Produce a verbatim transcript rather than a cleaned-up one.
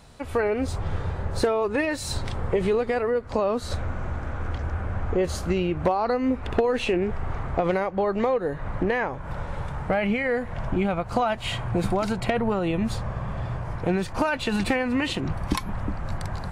Friends, so this, if you look at it real close, it's the bottom portion of an outboard motor. Now, right here you have a clutch. This was a Ted Williams, and this clutch is a transmission.